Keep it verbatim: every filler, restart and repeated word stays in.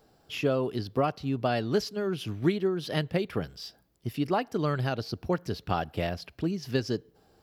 Show is brought to you by listeners, readers, and patrons. If you'd like to learn how to support this podcast, please visit